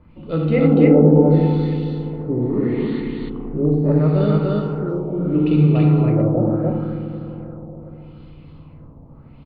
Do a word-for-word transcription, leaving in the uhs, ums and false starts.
Again, again, move another looking like like a ball.